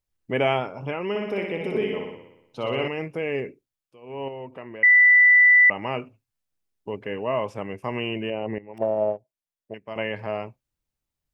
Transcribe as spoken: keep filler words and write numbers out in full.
Mira, realmente, ¿qué te digo? O sea, obviamente todo cambiaría para mal, porque, wow, o sea, mi familia, mi mamá, mi pareja.